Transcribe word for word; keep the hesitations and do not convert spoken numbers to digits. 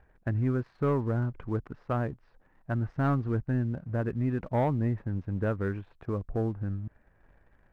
And he was so rapt with the sights and the sounds within that it needed all Nathan's endeavours to uphold him.